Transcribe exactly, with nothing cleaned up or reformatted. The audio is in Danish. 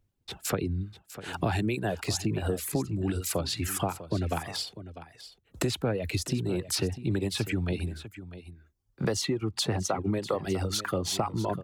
forinden, og han mener, at Christine havde fuld mulighed for at sige fra undervejs. Det spørger jeg Christine ind til i mit interview med hende. Hvad siger du til hans argument om, at jeg havde skrevet sammen om